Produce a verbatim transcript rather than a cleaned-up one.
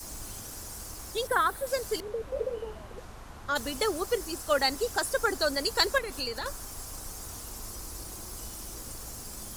ఇంకా oxygen cylinder ఆ బిడ్డ ఊపిరి తీసుకోవడానికి కష్టపడుతోందని కనపడట్లేదా?